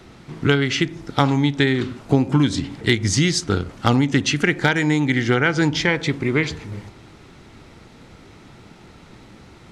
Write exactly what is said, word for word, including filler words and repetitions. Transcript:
Le-au ieșit anumite concluzii. Există anumite cifre care ne îngrijorează în ceea ce privește